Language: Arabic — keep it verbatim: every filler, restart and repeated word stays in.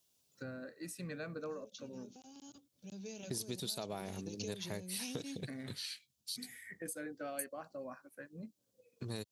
اي سي ميلان بدوري ابطال اوروبا. كسبته سبعة يا عم من غير حاجة. اسال انت بقى، يبقى واحده واحده فاهمني.